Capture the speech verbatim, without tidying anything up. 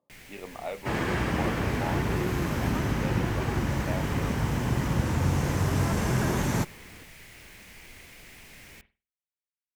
ihrem Album